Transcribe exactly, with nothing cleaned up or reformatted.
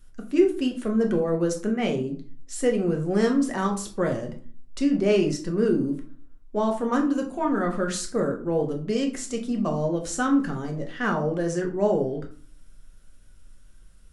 A few feet from the door was the maid, sitting with limbs outspread, too dazed to move, while from under the corner of her skirt rolled a big sticky ball of some kind that howled as it rolled.